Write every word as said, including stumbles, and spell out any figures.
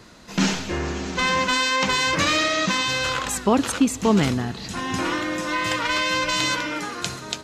Sportski spomenar.